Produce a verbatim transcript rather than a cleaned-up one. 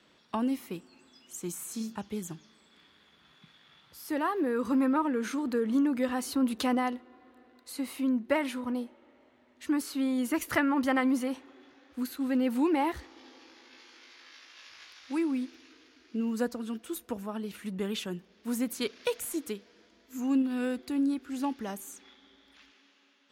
En effet, c'est si apaisant. Cela me remémore le jour de l'inauguration du canal. Ce fut une belle journée. Je me suis extrêmement bien amusée. Vous souvenez-vous, mère ? Oui, oui. Nous attendions tous pour voir les flûtes berrichonnes. Vous étiez excités. Vous ne teniez plus en place.